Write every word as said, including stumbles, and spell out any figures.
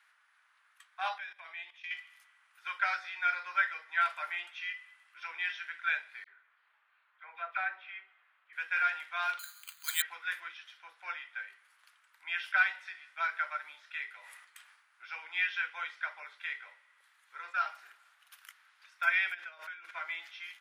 Apel pamięci z okazji Narodowego Dnia Pamięci Żołnierzy Wyklętych. Kombatanci i weterani walk o niepodległość Rzeczypospolitej. Mieszkańcy Lidzbarka Warmińskiego. Żołnierze Wojska Polskiego. Rodacy. Wstajemy do apelu pamięci